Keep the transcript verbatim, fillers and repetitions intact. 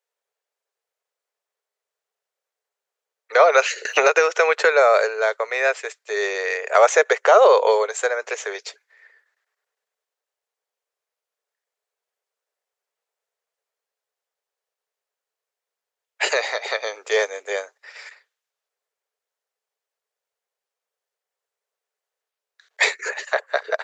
No, ¿no no te gusta mucho la la comidas, este, a base de pescado o necesariamente el ceviche? Entiendo, entiendo.